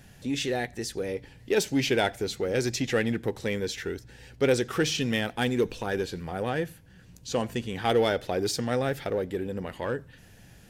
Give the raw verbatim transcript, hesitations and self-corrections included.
You should act this way. Yes, we should act this way. As a teacher, I need to proclaim this truth. But as a Christian man, I need to apply this in my life. So I'm thinking, how do I apply this in my life? How do I get it into my heart?